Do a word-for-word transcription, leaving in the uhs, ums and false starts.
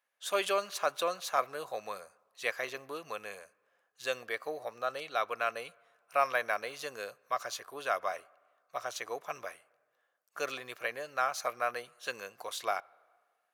सयजन सातजन सारनो हमो, जेखाइजोंबो मोनो। जों बेखौ हमनानै लाबोनानै रानलायनानै जोङो माखासेखौ जाबाय, माखासेखौ फानबाय। गोरलैनिफ्रायनो ना सारनानै जोङो गस्ला